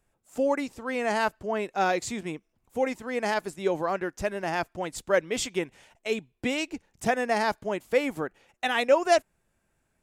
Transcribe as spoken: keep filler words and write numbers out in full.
forty-three and a half point, uh, excuse me, forty-three and a half is the over-under, ten and a half point spread. Michigan, a big ten and a half point favorite. And I know that